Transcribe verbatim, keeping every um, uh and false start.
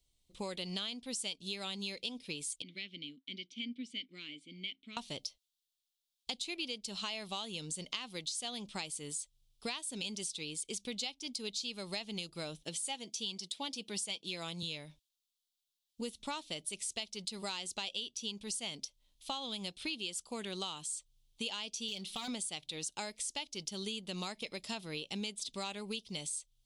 report a nine percent year-on-year increase in revenue and a ten percent rise in net profit. Attributed to higher volumes and average selling prices, Grasim Industries is projected to achieve a revenue growth of seventeen to twenty percent year-on-year, with profits expected to rise by eighteen percent. Following a previous quarter loss, the I T and pharma sectors are expected to lead the market recovery amidst broader weakness,